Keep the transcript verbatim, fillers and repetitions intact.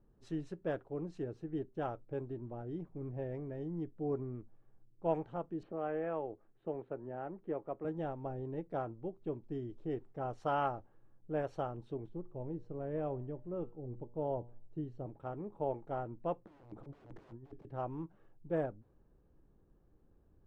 สี่สิบแปดคนเสียชีวิตจากแผ่นดินไหวรุนแรงในญี่ปุ่นกองทัพอิสราเอลส่งสัญญาณเกี่ยวกับระยะใหม่ในการบุกโจมตีเขตกาซาและศาลสูงสุดของอิสราเอลยกเลิกองค์ประกอบที่สำคัญของการปรับปรุงของยุติธรรมแบบ